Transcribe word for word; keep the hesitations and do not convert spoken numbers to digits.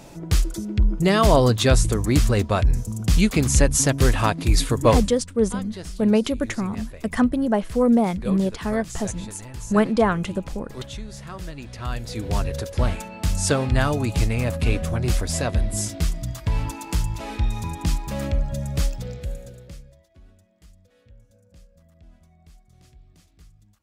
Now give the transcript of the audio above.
Now I'll adjust the replay button. You can set separate hotkeys for both. Had just risen when Major Bertrand, accompanied by four men in the attire of peasants, went down to the port. Or choose how many times you want it to play. So now we can A F K twenty-four seven.